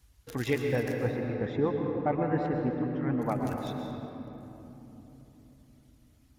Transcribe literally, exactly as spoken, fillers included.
El projecte de classificació parla de servituds renovables.